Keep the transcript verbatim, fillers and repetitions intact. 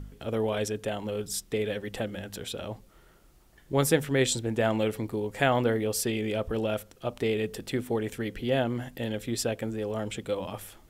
Otherwise, it downloads data every ten minutes or so. Once the information has been downloaded from Google Calendar, you'll see the upper left updated to two forty-three p m and in a few seconds the alarm should go off.